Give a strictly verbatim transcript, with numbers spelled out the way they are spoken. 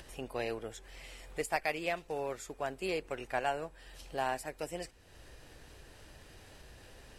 cinco euros. Destacarían por su cuantía y por el calado las actuaciones